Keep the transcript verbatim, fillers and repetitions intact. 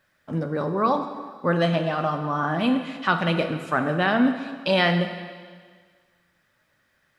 in the real world? Where do they hang out online? How can I get in front of them? And